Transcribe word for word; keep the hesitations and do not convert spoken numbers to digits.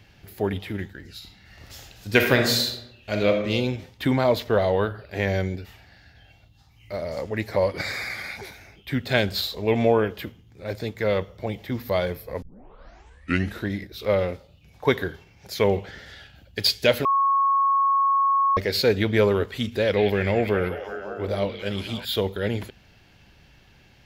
forty-two degrees. The difference ended up being two miles per hour and uh, what do you call it? Two tenths, a little more, two, I think uh, zero point two five increase uh, quicker. So it's definitely, like I said, you'll be able to repeat that over and over without any heat soak or anything.